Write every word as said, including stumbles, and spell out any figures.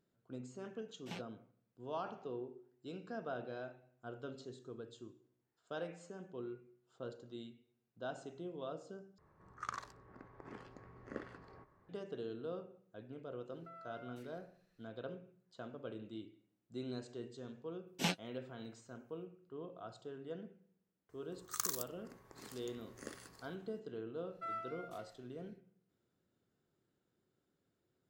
కొన్ని ఎగ్జాంపుల్ చూద్దాం, వాటితో ఇంకా బాగా అర్థం చేసుకోవచ్చు. ఫర్ ఎగ్జాంపుల్ ఫస్ట్ది, ద సిటీ వాజ్ అంటే తెలుగులో అగ్నిపర్వతం కారణంగా నగరం చంపబడింది. The next example and fine example, two Australian tourists were slain అంటే తెలుగులో ఇద్దరు ఆస్ట్రేలియన్